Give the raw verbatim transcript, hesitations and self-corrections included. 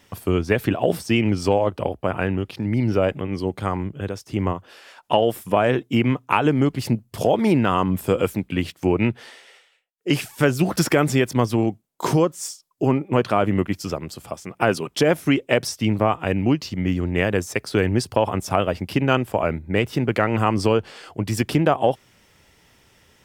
für sehr viel Aufsehen gesorgt. Auch bei allen möglichen Meme-Seiten und so kam äh, das Thema auf, weil eben alle möglichen Prominamen veröffentlicht wurden. Ich versuche das Ganze jetzt mal so kurz und neutral wie möglich zusammenzufassen. Also, Jeffrey Epstein war ein Multimillionär, der sexuellen Missbrauch an zahlreichen Kindern, vor allem Mädchen, begangen haben soll und diese Kinder auch